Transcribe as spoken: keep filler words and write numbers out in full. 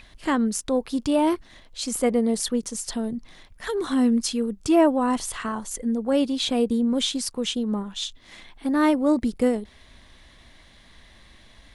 "Come, Storky dear," she said in her sweetest tone, "come home to your dear wife's house in the wady, shady, mushy, squishy marsh, and I will be good."